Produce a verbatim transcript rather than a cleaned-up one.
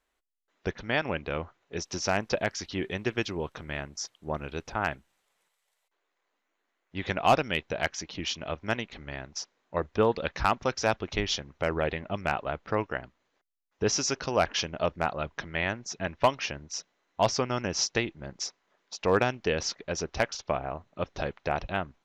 The command window is designed to execute individual commands one at a time. You can automate the execution of many commands or build a complex application by writing a MATLAB program. This is a collection of MATLAB commands and functions, also known as statements, stored on disk as a text file of type .m.